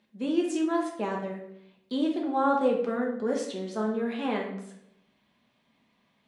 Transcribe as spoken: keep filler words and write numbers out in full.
These you must gather, even while they burn blisters on your hands.